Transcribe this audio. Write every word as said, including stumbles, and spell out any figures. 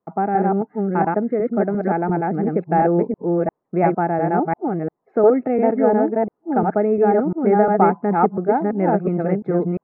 వ్యాపారాలను అర్థం చేసుకోవడం చాలా ముఖ్యమని చెప్పారు. వ్యాపారాలను సోల్ ట్రేడర్ గా, కంపెనీ గాను లేదా పార్ట్నర్షిప్ గా నిర్వహించవచ్చు.